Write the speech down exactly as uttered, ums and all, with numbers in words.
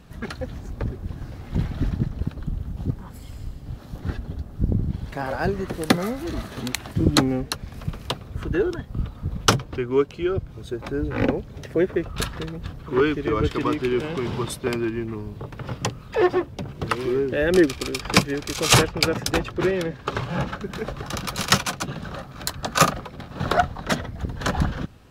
Caralho, não, velho. Tudo mesmo. Fudeu, né? Pegou aqui, ó, com certeza, não? Foi, foi. Foi, porque eu acho que a bateria é. ficou encostando ali no... É, amigo, você viu o que acontece nos acidentes por aí, né?